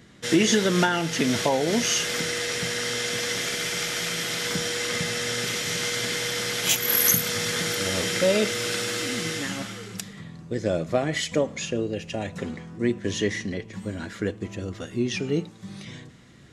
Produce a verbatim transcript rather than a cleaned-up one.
These are the mounting holes. Okay. Now, with a vice stop so that I can reposition it when I flip it over easily.